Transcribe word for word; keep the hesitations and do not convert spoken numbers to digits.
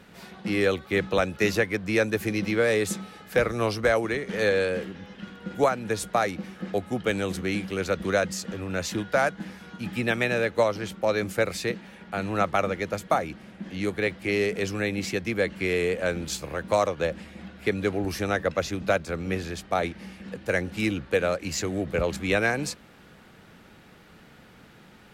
I el que planteja aquest dia, en definitiva, és fer-nos veure eh, quant d'espai ocupen els vehicles aturats en una ciutat i quina mena de coses poden fer-se en una part d'aquest espai. Jo crec que és una iniciativa que ens recorda que hem d'evolucionar cap a ciutats amb més espai tranquil per a, i segur per als vianants.